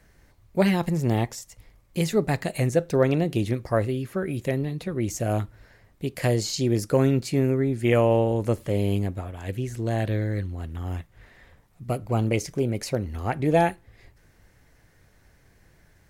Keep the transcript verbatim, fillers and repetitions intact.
What happens next is Rebecca ends up throwing an engagement party for Ethan and Teresa because she was going to reveal the thing about Ivy's letter and whatnot. But Gwen basically makes her not do that.